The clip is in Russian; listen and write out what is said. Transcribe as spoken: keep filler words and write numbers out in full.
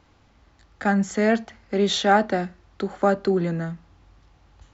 концерт ришата тухватуллина